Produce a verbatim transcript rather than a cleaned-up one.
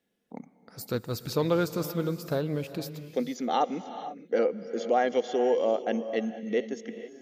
Hast du etwas Besonderes, das du mit uns teilen möchtest? Von diesem Abend, äh, es war einfach so äh, ein, ein nettes Ge